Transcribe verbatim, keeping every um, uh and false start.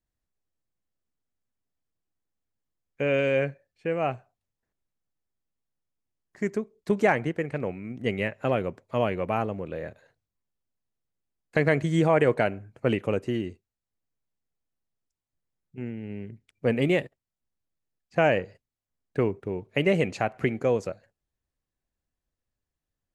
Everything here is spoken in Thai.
เออใช่ป่ะคือทุกทุกอย่างที่เป็นขนมอย่างเงี้ยอร่อยกว่าอร่อยกว่าบ้านเราหมดเลยอะทั้งทั้งที่ยี่ห้อเดียวกันผลิตคนละที่อืมเหมือนไอเนี้ยใช่ถูกถูกไอเนี้ยเห็นชัด Pringles อะ